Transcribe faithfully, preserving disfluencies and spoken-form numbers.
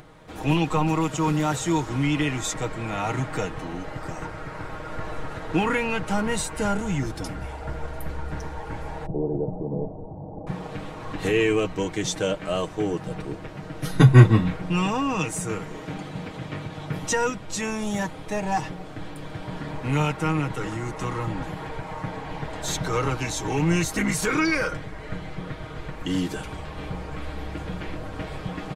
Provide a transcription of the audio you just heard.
このカムロ町に足を踏み入れる資格があるかどうか俺が試してある言うとんねん。俺がその平和ボケしたアホだとなあそれちゃうっちゅうんやったらガタガタ言うとらんだ。力で証明してみせろや。いいだろう。